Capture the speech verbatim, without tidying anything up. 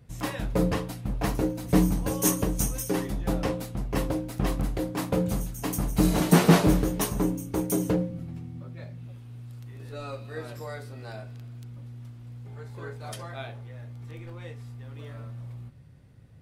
Verse, chorus, and that. Verse, chorus, that part? Alright. Yeah. Take it away, Snowdy.